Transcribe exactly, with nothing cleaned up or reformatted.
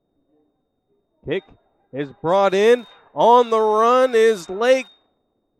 Kick is brought in. On the run is Lake